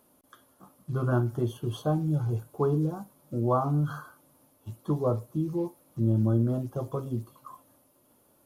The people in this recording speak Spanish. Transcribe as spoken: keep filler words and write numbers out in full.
Durante sus años de escuela, Wang estuvo activo en el movimiento político.